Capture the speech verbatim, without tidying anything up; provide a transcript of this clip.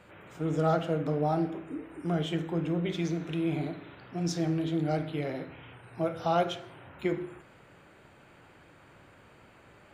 रुद्राक्ष और भगवान शिव को जो भी चीज़ें प्रिय हैं उनसे हमने श्रृंगार किया है। और आज के